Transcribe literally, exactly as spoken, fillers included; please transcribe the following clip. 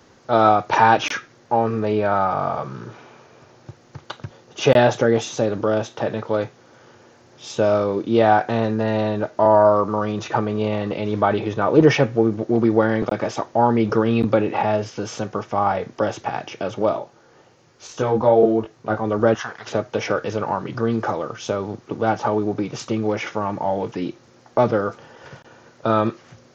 uh, patch on the um, chest, or I guess you say the breast, technically. So, yeah, and then our Marines coming in, anybody who's not leadership will, will be wearing, like, it's an army green, but it has the Semper Fi breast patch as well. Still gold, like on the red shirt, except the shirt is an army green color. So that's how we will be distinguished from all of the other um,